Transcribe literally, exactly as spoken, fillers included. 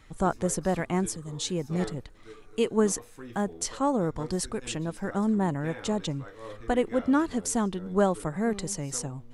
thought this a better answer than she admitted. It was a tolerable description of her own manner of judging, but it would not have sounded well for her to say so.